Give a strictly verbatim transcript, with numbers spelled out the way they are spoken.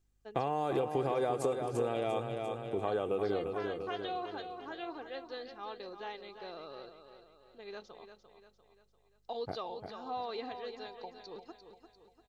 啊，有葡萄牙这葡萄牙葡萄牙的那所以他他个，就很他就很认真想要留在那个那个叫什么欧洲，然后也很认真地工作。他